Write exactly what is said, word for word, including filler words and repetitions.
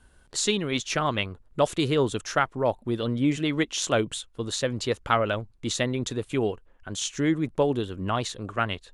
The scenery is charming, lofty hills of trap rock with unusually rich slopes for the seventieth parallel descending to the fjord and strewed with boulders of gneiss and granite.